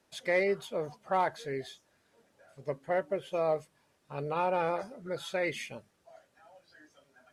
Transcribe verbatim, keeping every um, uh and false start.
Cascades of proxies for the purpose of anonymization.